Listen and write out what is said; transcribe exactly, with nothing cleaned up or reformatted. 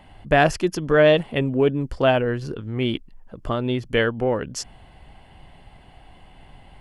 baskets of bread and wooden platters of meat upon these bare boards.